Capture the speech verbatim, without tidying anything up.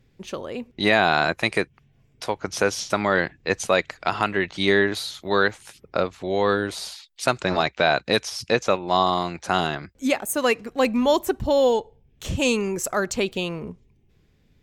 essentially. Yeah, I think it Tolkien says somewhere it's like a hundred years worth of wars, something like that. It's it's a long time. Yeah, so like like multiple kings are taking